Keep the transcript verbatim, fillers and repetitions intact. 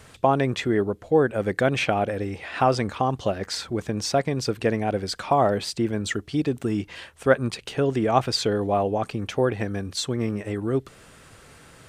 Responding to a report of a gunshot at a housing complex, within seconds of getting out of his car, Stevens repeatedly threatened to kill the officer while walking toward him and swinging a rope.